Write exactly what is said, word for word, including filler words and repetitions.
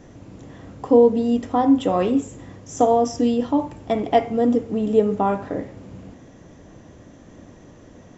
Koh Bee Tuan Joyce Saw Swee Hock and Edmund William Barker